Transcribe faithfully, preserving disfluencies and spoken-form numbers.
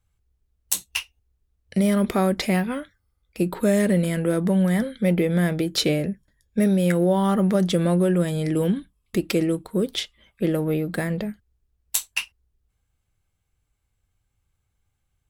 Nian Pautera, Kikwere nian Dwabongwen, Medwema Bichel, Mimi war bo Jomogolu Lum, Pikelu Kuch, Ilowo Uganda.